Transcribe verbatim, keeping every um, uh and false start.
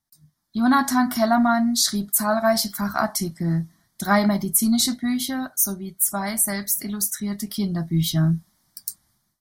Jonathan Kellerman schrieb zahlreiche Fachartikel, drei medizinische Bücher sowie zwei selbst illustrierte Kinderbücher.